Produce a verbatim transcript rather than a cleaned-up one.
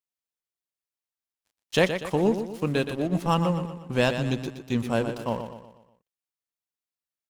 Jack Cole von der Drogenfahndung werden mit dem Fall betraut.